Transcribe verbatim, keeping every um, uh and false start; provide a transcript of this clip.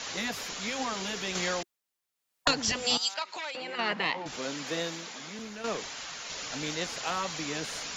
If you are living your Как же мне никакой не надо. Open, then you know. I mean, it's obvious